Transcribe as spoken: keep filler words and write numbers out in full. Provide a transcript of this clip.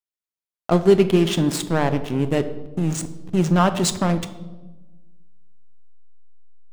a litigation strategy, that he's he's not just trying to